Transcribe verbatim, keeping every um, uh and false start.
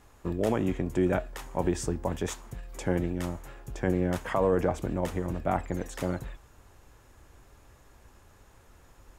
warmer. You can do that obviously by just turning uh, turning a color adjustment knob here on the back, and it's going to